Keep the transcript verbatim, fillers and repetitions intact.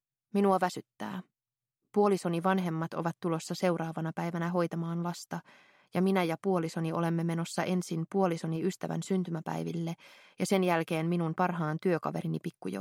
Minua väsyttää. Puolisoni vanhemmat ovat tulossa seuraavana päivänä hoitamaan lasta, ja minä ja puolisoni olemme menossa ensin puolisoni ystävän syntymäpäiville ja sen jälkeen minun parhaan työkaverini pikkujouluun.